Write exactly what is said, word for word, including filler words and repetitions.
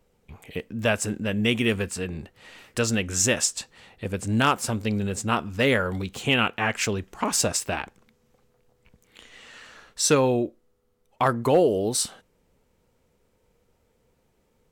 it, that's a, that negative. It's in doesn't exist. If it's not something, then it's not there, and we cannot actually process that. So our goals